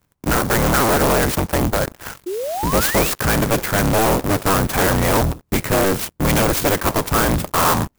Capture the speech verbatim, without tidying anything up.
not bringing out right away or something, but this was kind of a trend though with our entire meal, because we noticed it a couple times. Um,